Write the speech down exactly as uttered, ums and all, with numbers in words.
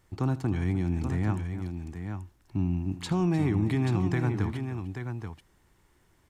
떠났던 여행이었는데요. 떠났던 여행이었는데요. 음, 처음에 용기는 온데간데 없